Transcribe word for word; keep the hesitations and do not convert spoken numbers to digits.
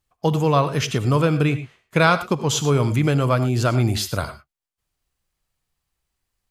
odvolal ešte v novembri, krátko po svojom vymenovaní za ministra.